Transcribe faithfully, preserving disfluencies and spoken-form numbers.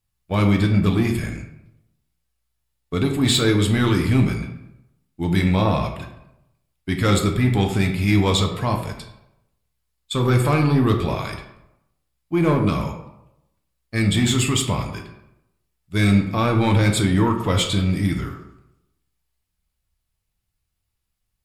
why we didn't believe him. But if we say it was merely human, we'll be mobbed, because the people think he was a prophet. So they finally replied, "We don't know." And Jesus responded, "Then I won't answer your question either."